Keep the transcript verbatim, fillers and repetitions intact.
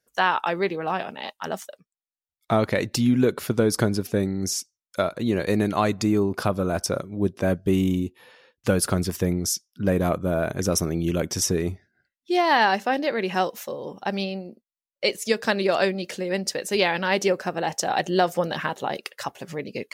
that I really rely on it. I love them. Okay. Do you look for those kinds of things, uh, you know, in an ideal cover letter? Would there be those kinds of things laid out there? Is that something you like to see? Yeah, I find it really helpful. I mean, it's your kind of your only clue into it. So yeah, an ideal cover letter, I'd love one that had like a couple of really good